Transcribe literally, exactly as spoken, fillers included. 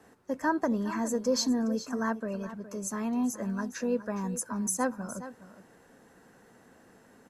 The company has additionally collaborated with designers and luxury brands on several occasions.